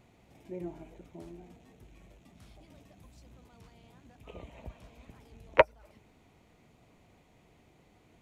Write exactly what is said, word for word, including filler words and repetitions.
They don't have to call me. Okay.